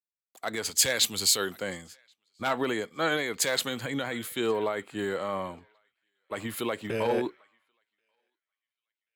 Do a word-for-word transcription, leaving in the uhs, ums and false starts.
I guess attachments to certain things. Not really a not really attachment. You know how you feel like you're um like you feel like you Yeah. owe